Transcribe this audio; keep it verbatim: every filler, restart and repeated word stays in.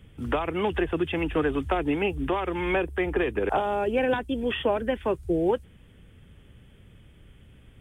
dar nu trebuie să ducem niciun rezultat, nimic, doar merg pe încredere. Uh, e relativ ușor de făcut.